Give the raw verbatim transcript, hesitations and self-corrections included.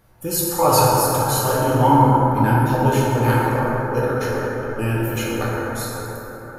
This process took slightly longer in unpublished vernacular literature than official records.